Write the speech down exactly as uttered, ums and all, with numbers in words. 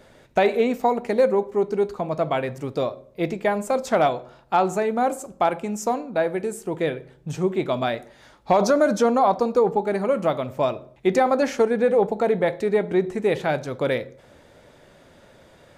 তাই এই ফল খেলে রোগ প্রতিরোধ ক্ষমতা বাড়ে দ্রুত। এটি ক্যান্সার ছাড়াও আলজাইমার্স, পার্কিনসন, ডায়াবেটিস রোগের ঝুঁকি কমায়। হজমের জন্য অত্যন্ত উপকারী হলো ড্রাগন ফল। এটি আমাদের শরীরের উপকারী ব্যাকটেরিয়া বৃদ্ধিতে সাহায্য করে।